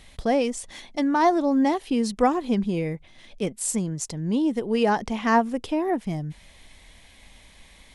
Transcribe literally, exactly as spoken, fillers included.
place, and my little nephews brought him here. It seems to me that we ought to have the care of him."